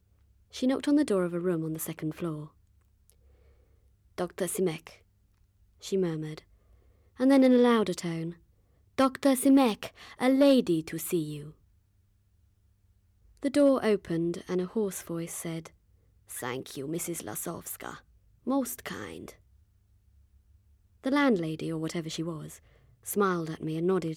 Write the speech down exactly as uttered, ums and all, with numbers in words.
She knocked on the door of a room on the second floor. "Doctor Simek," she murmured, and then in a louder tone, "Doctor Simek, a lady to see you." The door opened and a hoarse voice said, "Thank you, Missus Lasovska. Most kind." The landlady, or whatever she was, smiled at me and nodded.